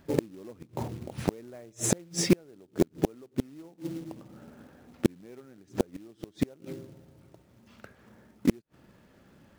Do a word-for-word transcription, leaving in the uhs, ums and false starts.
ideológico, fue la esencia de lo que el pueblo pidió, primero en el estallido social y